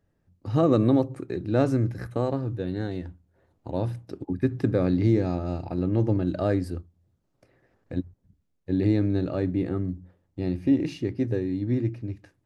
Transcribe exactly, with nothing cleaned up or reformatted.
هذا النمط لازم تختاره بعناية، عرفت، وتتبع اللي هي على نظم الايزو، اللي هي من الاي بي ام. يعني في اشياء كذا يبيلك انك